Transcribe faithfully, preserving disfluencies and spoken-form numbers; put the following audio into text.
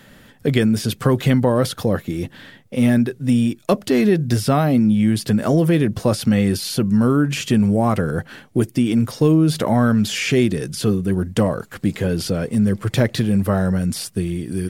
Again, this is ProCam Boris Clarkey, and the updated design used an elevated plus maze submerged in water with the enclosed arms shaded so that they were dark because uh, in their protected environments, the, the